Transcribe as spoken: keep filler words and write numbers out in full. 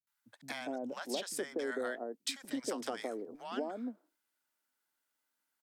And, and let's, let's just say, say there, there are two things I'll tell you. One, One